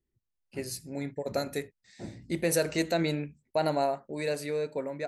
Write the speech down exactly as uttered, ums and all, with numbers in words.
que es muy importante. Y pensar que también Panamá hubiera sido de Colombia